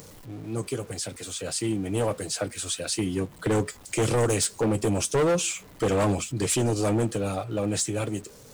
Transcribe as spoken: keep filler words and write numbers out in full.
No quiero pensar que eso sea así, me niego a pensar que eso sea así. Yo creo que, que errores cometemos todos, pero vamos, defiendo totalmente la, la honestidad arbitral.